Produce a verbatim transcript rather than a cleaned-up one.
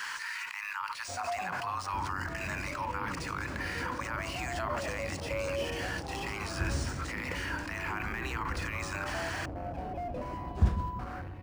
and not just something that blows over and then they go back to it. We have a huge opportunity to change, to change this, okay? They had many opportunities in the